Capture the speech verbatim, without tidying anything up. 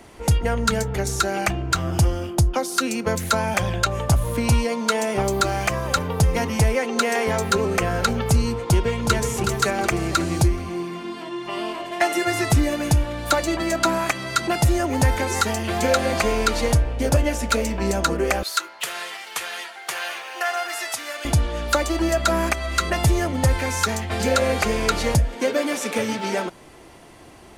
Nyamya kasa, hustle be fire. I feel nya ya wa, yadi ya nya ya wo ya inti yebenya sika baby. Enti me siti ame, faji ni ba, na tia mu na kasa. Je je je, yebenya sika ibi amodo ya. Na me siti ame, faji ni ba, na tia mu na kasa. Je je je, yebenya sika ibi amodo.